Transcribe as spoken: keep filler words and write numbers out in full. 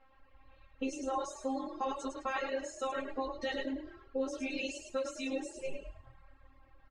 His lost full heart of fire, soaring for Dylan, was released posthumously.